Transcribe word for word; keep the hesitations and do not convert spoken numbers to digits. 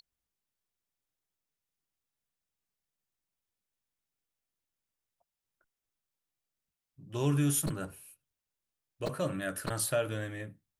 Doğru diyorsun da bakalım ya transfer dönemi